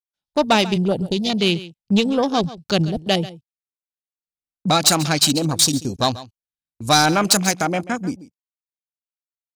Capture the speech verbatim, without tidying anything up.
Có bài bình luận với nhan đề những lỗ hổng cần lấp đầy. ba trăm hai mươi chín em học sinh tử vong và năm trăm hai mươi tám em khác bị